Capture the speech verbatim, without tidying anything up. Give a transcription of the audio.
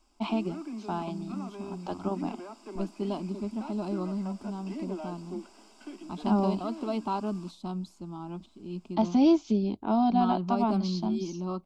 حاجة، فيعني مش تجربة يعني. بس لا دي فكرة حلوة، اي والله ممكن اعمل كده فعلا، عشان اه كمان قلت بقى يتعرض للشمس، ما اعرفش ايه كده، اساسي. اه لا مع لا طبعا الفيتامين دي الشمس. اللي هو